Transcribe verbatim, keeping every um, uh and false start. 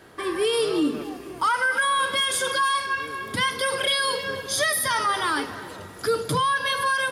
Vini, anul nou abia jucat pentru greu și să amânat. Când